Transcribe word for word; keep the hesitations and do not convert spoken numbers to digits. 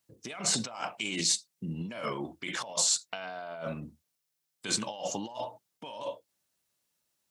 The answer to that is no, because um, there's an awful lot, but